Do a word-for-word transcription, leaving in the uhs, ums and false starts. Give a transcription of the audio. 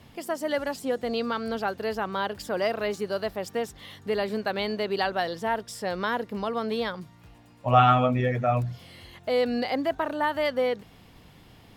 Aquesta celebració tenim amb nosaltres a Marc Soler, regidor de festes de l'Ajuntament de Vilalba dels Arcs. Marc, molt bon dia. Hola, bon dia, què tal? Eh, hem de parlar de... de...